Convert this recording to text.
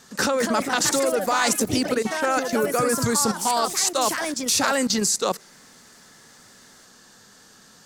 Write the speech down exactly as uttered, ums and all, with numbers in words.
Encourage my pastoral advice to people in church who are going through some hard stuff, challenging stuff.